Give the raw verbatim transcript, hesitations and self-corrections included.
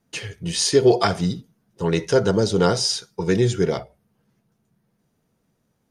du Cerro Avi dans l'État d'Amazonas au Venezuela.